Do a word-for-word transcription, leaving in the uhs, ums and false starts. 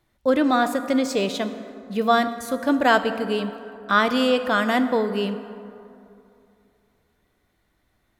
ഒരു മാസത്തിനു ശേഷം യുവാൻ സുഖം പ്രാപിക്കുകയും ആര്യയെ കാണാൻ പോവുകയും